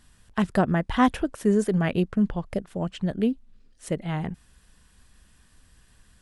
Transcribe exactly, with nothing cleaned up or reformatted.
"I've got my patchwork scissors in my apron pocket, fortunately," said Anne.